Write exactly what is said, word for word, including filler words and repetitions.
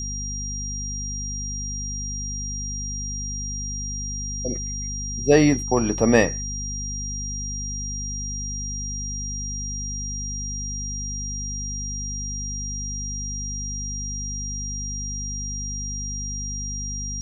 زي الفل تمام.